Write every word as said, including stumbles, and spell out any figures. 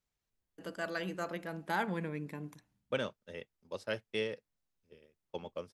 tocar la guitarra y cantar, bueno, me encanta. Bueno, eh, vos sabés que eh, como